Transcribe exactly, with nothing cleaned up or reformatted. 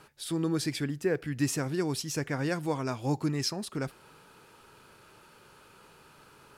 Son homosexualité a pu desservir aussi sa carrière, voire la reconnaissance que la